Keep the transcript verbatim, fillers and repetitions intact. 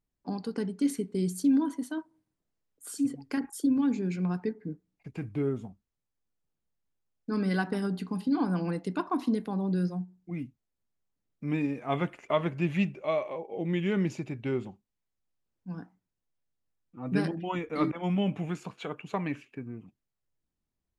En totalité, c'était six mois, c'est ça? Six, Six mois. quatre, six mois, je ne me rappelle plus. C'était deux ans. Non, mais la période du confinement, on n'était pas confinés pendant deux ans. Oui, mais avec, avec des vides euh, au milieu, mais c'était deux ans. Ouais. À des Ben, moments, à des moments, on pouvait sortir à tout ça, mais c'était deux ans.